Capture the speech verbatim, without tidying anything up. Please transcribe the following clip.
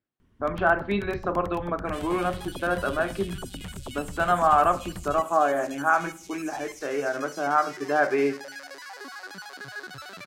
فمش عارفين لسه برضه، هم كانوا بيقولوا نفس الثلاث اماكن. بس انا ما اعرفش الصراحه، يعني هعمل في كل حته ايه. يعني مثلا هعمل في دهب ايه؟